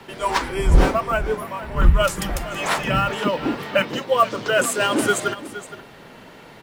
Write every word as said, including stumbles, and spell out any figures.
You know what it is, man. I'm right here with my boy Rusty from D C Audio. If you want the best sound system,